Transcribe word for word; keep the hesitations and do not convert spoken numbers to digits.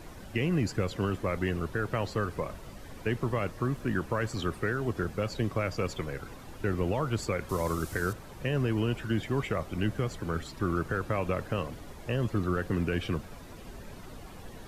Gain these customers by being RepairPal certified. They provide proof that your prices are fair with their best-in-class estimator. They're the largest site for auto repair, and they will introduce your shop to new customers through repair pal dot com and through the recommendation of